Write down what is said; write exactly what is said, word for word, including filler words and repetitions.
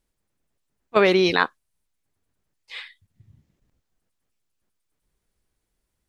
Poverina.